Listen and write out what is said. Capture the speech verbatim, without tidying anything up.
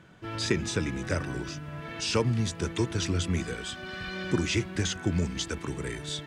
sense limitar-los, somnis de totes les mides, projectes comuns de progrés.